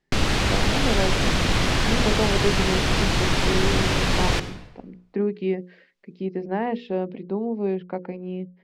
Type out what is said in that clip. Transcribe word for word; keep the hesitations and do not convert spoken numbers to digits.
Ну, давайте. Ну, потом вот эти вот какие-то, там, там трюки какие-то, знаешь, э, придумываешь, как они